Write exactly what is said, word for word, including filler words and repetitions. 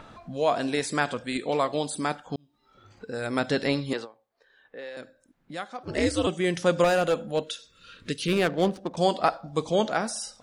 hvor en les med at vi alla runt med kom med det en här så Jakob und Esau dort wir in zwei Brüder dort det kinga grund bekannt bekannt ist